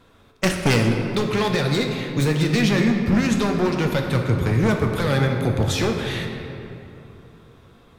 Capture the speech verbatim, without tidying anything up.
R T L. Donc l'an dernier, vous aviez déjà eu plus d'embauches de facteurs que prévu, à peu près dans les mêmes proportions.